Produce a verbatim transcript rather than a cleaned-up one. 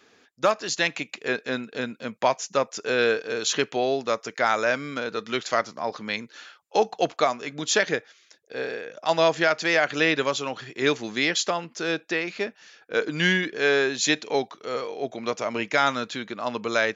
Dat is denk ik een, een, een pad dat uh, Schiphol, dat de K L M, uh, dat luchtvaart in het algemeen ook op kan. Ik moet zeggen, uh, anderhalf jaar, twee jaar geleden was er nog heel veel weerstand uh, tegen. Uh, nu uh, zit ook, uh, ook omdat de Amerikanen natuurlijk een ander beleid